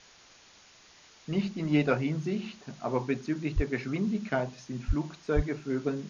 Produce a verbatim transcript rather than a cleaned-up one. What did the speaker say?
Nicht in jeder Hinsicht, aber bezüglich der Geschwindigkeit sind Flugzeuge Vögeln